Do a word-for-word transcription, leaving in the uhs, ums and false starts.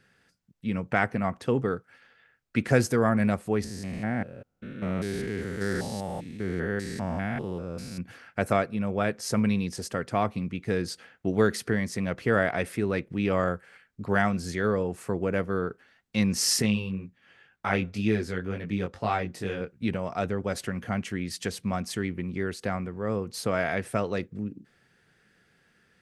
you know, back in October, because there aren't enough voices. I thought, you know what, somebody needs to start talking, because what we're experiencing up here, I, I feel like we are ground zero for whatever insane ideas are going to be applied to, you know, other Western countries just months or even years down the road. So I, I felt like we,